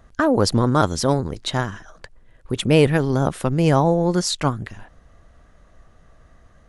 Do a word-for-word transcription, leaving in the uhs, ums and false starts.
I was my mother's only child, which made her love for me all the stronger.